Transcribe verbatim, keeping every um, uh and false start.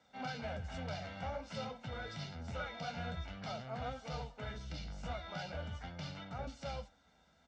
My nuts, swag, I'm so fresh. Suck my nuts, uh, I'm so fresh. Suck my nuts, I'm so